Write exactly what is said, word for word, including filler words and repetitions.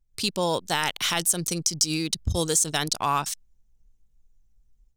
people that had something to do to pull this event off.